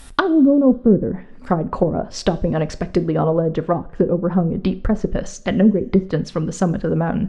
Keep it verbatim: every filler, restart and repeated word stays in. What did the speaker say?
"I will go no further," cried Cora, stopping unexpectedly on a ledge of rock that overhung a deep precipice at no great distance from the summit of the mountain.